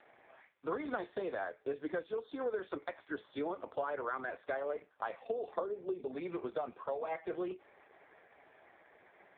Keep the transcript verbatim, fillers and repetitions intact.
The reason I say that is because you'll see where there's some extra sealant applied around that skylight. I wholeheartedly believe it was done proactively.